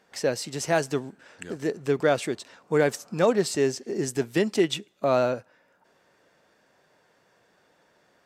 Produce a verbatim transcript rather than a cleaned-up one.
access. He just has the yep. the, the grassroots. What I've noticed is is the vintage uh,